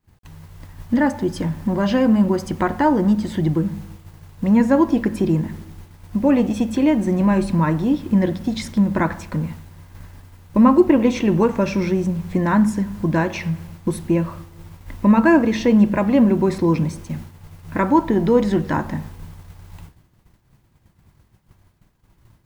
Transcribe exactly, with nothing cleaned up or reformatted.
Здравствуйте, уважаемые гости портала «Нити судьбы». Меня зовут Екатерина. Более десяти лет занимаюсь магией и энергетическими практиками. Помогу привлечь любовь в вашу жизнь, финансы, удачу, успех. Помогаю в решении проблем любой сложности. Работаю до результата.